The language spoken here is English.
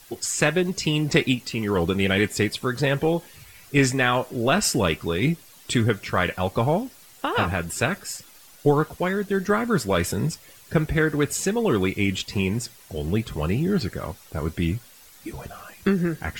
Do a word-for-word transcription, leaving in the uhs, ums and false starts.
seventeen to eighteen year old in the United States, for example, is now less likely to have tried alcohol, ah. have had sex, or acquired their driver's license compared with similarly aged teens only twenty years ago. That would be you and I. Mm-hmm. Actually.